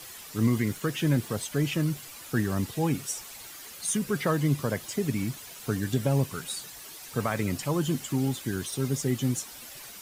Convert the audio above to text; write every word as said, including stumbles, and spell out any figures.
removing friction and frustration for your employees, supercharging productivity for your developers, providing intelligent tools for your service agents,